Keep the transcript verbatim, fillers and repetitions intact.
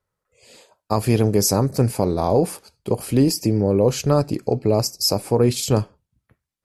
Auf ihrem gesamten Verlauf durchfließt die Moloschna die Oblast Saporischschja.